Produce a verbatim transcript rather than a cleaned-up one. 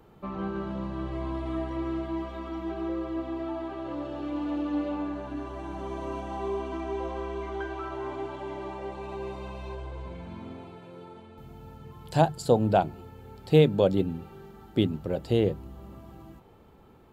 ทะทรงดั่งเทพบดินทร์ปิ่นประเทศ